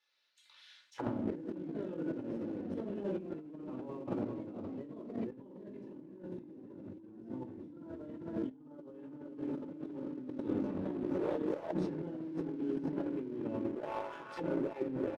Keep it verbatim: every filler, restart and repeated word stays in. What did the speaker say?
자,